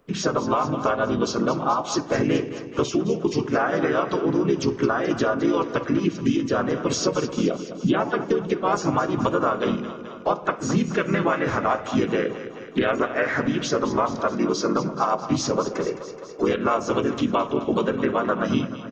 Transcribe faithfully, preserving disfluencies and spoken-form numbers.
सल्लल्लाहु अलैहि वसल्लम आपसे पहले रसूलों को झुटलाया गया तो उन्होंने झुटलाए जाने और तकलीफ दिए जाने पर सब्र किया, यहाँ तक कि उनके पास हमारी मदद आ गई और तकजीब करने वाले हलाक किए गए। लिहाजा ए हबीब सल्लल्लाहु अलैहि वसल्लम आप भी सब्र करें, कोई अल्लाह ज़वजल की बातों को बदलने वाला नहीं।